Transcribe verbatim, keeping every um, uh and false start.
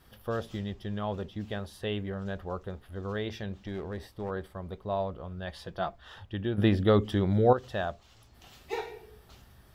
First, you need to know that you can save your network configuration to restore it from the cloud on next setup. To do this, go to More tab,